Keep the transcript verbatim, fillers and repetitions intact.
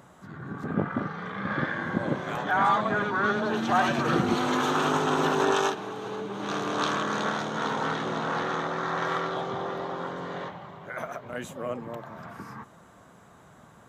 Now you're through the driver. Nice run, Malcolm.